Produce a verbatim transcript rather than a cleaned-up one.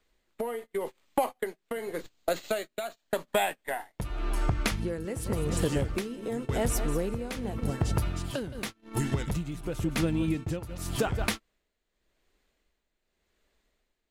point your fucking fingers and say that's the bad guy. You're listening to the B M S Radio Network. Uh, we went D J Special Blenny, you don't stop.